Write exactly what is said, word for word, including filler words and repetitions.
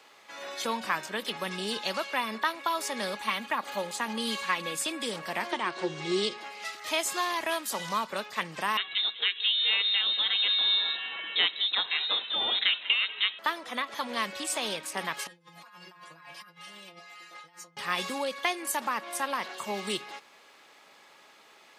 ช่วงข่าวธุรกิจวันนี้ Evergrande ตั้งเป้าเสนอแผนปรับโครงสร้างหนี้ภายในสิ้นเดือนกรกฎาคมนี้ Tesla เริ่มส่งมอบรถคันแรกตั้งคณะทำงานพิเศษสนับสนุนความหลากหลายทางเพศและส่งท้ายด้วยเต้นสะบัดสลัดโควิด